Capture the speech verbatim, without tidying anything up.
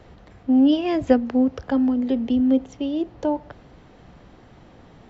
незабудка мой любимый цветок